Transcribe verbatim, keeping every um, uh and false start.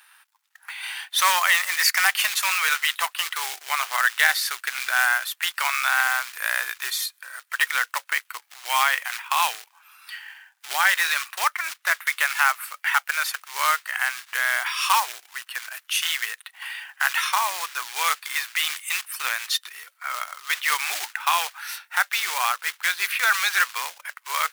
So in, in this connection soon we'll be talking to one of our guests who can uh, speak on uh, uh, this uh, particular topic, why and how. Why it is important that we can have happiness at work, and uh, how we can achieve it, and how the work is being influenced uh, with your mood, how happy you are. Because if you are miserable at work,